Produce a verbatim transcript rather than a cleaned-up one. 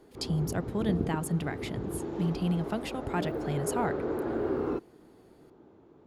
Teams are pulled in a thousand directions. Maintaining a functional project plan is hard.